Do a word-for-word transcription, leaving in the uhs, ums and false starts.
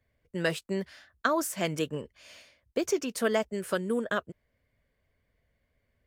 möchten, aushändigen. Bitte die Toiletten von nun ab